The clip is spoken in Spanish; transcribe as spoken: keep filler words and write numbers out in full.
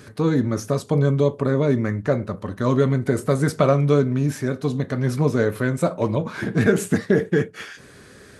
Tú y me estás poniendo a prueba y me encanta, porque obviamente estás disparando en mí ciertos mecanismos de defensa o no. Este,